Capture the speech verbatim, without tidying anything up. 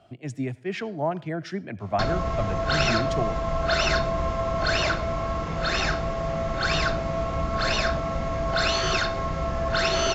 is the official lawn care treatment provider of the P G A Tour.